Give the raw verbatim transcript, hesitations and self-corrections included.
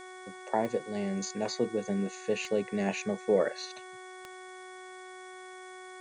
of private lands nestled within the Fish Lake National Forest.